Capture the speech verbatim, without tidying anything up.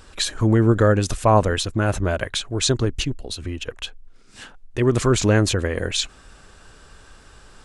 whom we regard as the fathers of mathematics, were simply pupils of Egypt. They were the first land surveyors.